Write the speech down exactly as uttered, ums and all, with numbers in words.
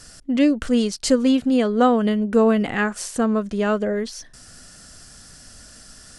Do please to leave me alone and go and ask some of the others.